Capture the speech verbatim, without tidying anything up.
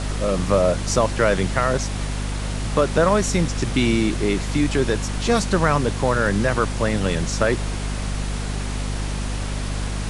of uh, self-driving cars, but that always seems to be a future that's just around the corner and never plainly in sight.